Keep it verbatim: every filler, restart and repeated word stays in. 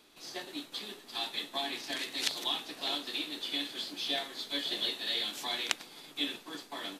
seventy-two at the top in Friday, Saturday, thanks to lots of clouds and even a chance for some showers, especially late today on Friday into the first part of